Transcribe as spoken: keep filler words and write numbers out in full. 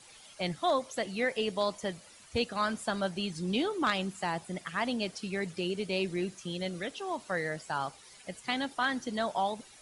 in hopes that you're able to take on some of these new mindsets and adding it to your day-to-day routine and ritual for yourself. It's kind of fun to know all